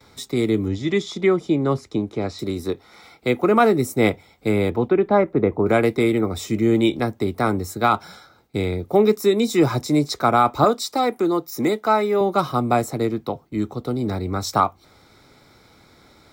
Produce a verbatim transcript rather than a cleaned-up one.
している無印良品のスキンケアシリーズ。えー、これまでですね、えー、ボトルタイプでこう売られているのが主流になっていたんですが、えー、今月にじゅうはちにちからパウチタイプの詰め替え用が販売されるということになりました。